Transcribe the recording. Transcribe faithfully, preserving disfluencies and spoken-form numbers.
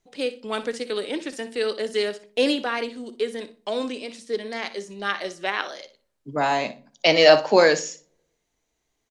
pick one particular interest and feel as if anybody who isn't only interested in that is not as valid. Right. And it, of course,